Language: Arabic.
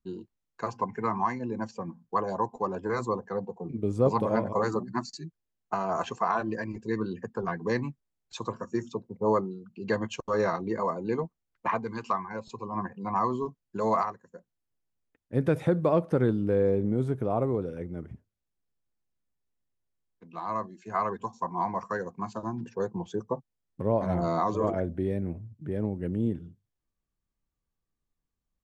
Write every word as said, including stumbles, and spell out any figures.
كاستم كده معين لنفسي انا، ولا روك ولا جاز ولا الكلام ده كله. بالظبط اظبط انا اه ايكولايزر بنفسي، آه، اشوف اعلي انهي تريبل الحته اللي عجباني، الصوت الخفيف، الصوت اللي هو الجامد شويه اعليه او اقلله لحد ما يطلع معايا الصوت اللي انا اللي انا عاوزه اللي هو اعلى كفاءه. انت تحب اكتر ال- الميوزك العربي ولا الاجنبي؟ العربي فيه عربي تحفه مع عمر خيرت مثلا بشويه موسيقى. رائع. آه، عاوز اقول رائع، لك البيانو بيانو جميل.